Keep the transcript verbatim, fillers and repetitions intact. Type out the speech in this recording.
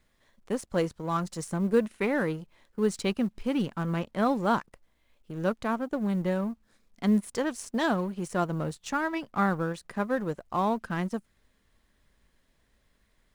This place belongs to some good fairy who has taken pity on my ill luck." He looked out of the window, and instead of snow he saw the most charming arbors covered with all kinds of